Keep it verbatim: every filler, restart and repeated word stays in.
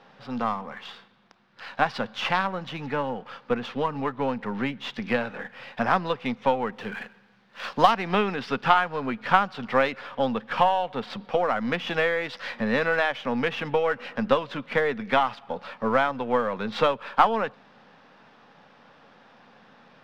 one thousand dollars. That's a challenging goal, but it's one we're going to reach together, and I'm looking forward to it. Lottie Moon is the time when we concentrate on the call to support our missionaries and the International Mission Board and those who carry the gospel around the world. And so I want to